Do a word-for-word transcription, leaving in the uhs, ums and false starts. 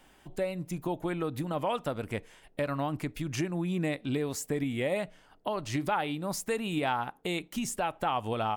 autentico quello di una volta, perché erano anche più genuine le osterie. Oggi vai in osteria e chi sta a tavola